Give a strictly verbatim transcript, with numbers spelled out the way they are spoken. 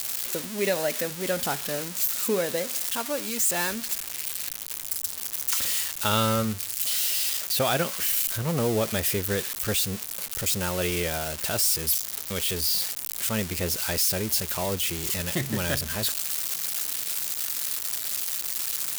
So we don't like them. We don't talk to them. Who are they? How about you, Sam? Um, so I don't, I don't know what my favorite person personality uh, test is, which is funny because I studied psychology and when I was in high school.